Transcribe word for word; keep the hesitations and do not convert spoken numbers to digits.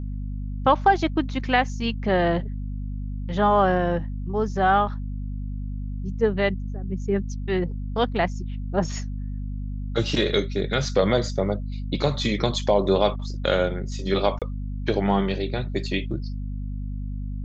Parfois, j'écoute du classique, euh, genre euh, Mozart, Beethoven, tout ça, mais c'est un petit peu trop classique, je pense. Ok, ok. Non, c'est pas mal, c'est pas mal. Et quand tu, quand tu parles de rap, euh, c'est du rap purement américain que tu écoutes?